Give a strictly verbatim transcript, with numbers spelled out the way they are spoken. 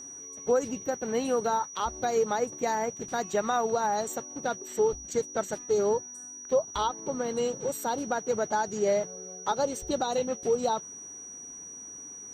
कोई दिक्कत नहीं होगा। आपका ई एम आई क्या है, कितना जमा हुआ है, सब कुछ आप सोच चेक कर सकते हो। तो आपको मैंने वो सारी बातें बता दी है। अगर इसके बारे में कोई आप